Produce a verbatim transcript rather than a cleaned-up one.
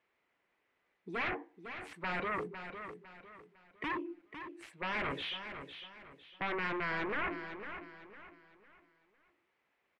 Я сварю, ты сваришь. Она-на-на.